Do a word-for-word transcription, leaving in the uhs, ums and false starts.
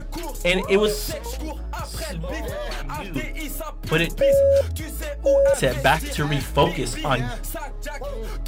and it was but it set back to refocus on